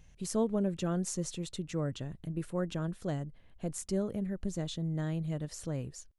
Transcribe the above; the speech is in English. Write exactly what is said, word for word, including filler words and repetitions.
He sold one of John's sisters to Georgia, and before John fled, had still in her possession nine head of slaves.